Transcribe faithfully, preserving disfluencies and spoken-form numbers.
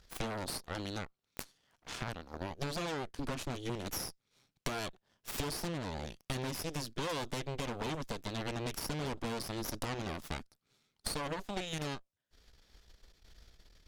feels, I mean, not, I don't know, well, there's other congressional units that feel similarly, and they see this bill, if they can get away with it, then they're going to make similar bills, and it's a domino effect. So hopefully, you know,